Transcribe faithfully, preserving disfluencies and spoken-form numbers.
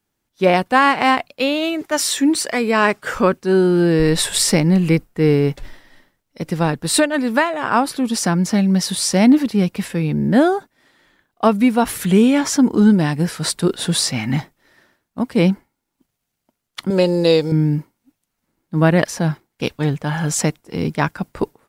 Ja, der er en, der synes, at jeg kottede Susanne lidt... Øh, at det var et besynderligt valg at afslutte samtalen med Susanne, fordi jeg ikke kan følge med. Og vi var flere, som udmærket forstod Susanne. Okay. Men øhm, nu var det altså Gabriel, der havde sat øh, Jakob på